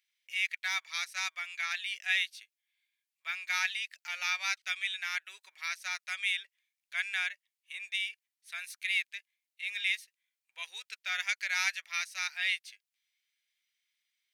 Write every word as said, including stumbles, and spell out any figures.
एकटा भाषा बंगाली अछि। बंगालीक अलावा तमिलनाडुक भाषा तमिल, कन्नड़, हिंदी, संस्कृत, इंग्लिश बहुत तरहक राजभाषा अछि।